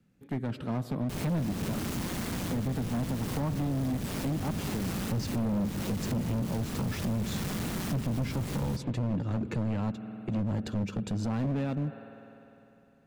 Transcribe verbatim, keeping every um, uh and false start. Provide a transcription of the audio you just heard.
Ludwiger Straße und Kennedyplatz. Er wird das weitere Vorgehen jetzt eng abstimmen. Was wir jetzt im engen Austausch sind mit dem Bischofshaus, mit dem Generalvikariat, wie die weiteren Schritte sein werden.